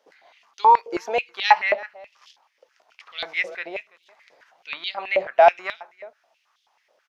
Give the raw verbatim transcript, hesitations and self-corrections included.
तो इसमें क्या है थोड़ा गेस करिए। तो ये हमने हटा दिया